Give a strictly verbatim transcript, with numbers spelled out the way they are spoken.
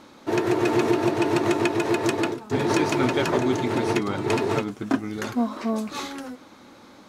Естественно, пляшка будет некрасивая, сразу предупреждаю. Ага.